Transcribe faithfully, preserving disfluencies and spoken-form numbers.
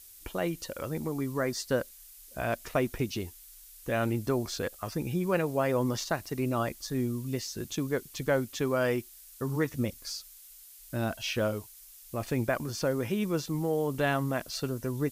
Plato, I think when we raced at uh, Clay Pigeon down in Dorset, I think he went away on the Saturday night to listen to go to go to a, a Rhythmics uh, show. And I think that was so he was more down that sort of the